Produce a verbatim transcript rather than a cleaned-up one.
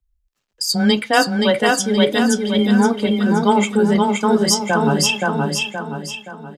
Son éclat pourrait attirer inopinamment quelques dangereux habitants de ces parages.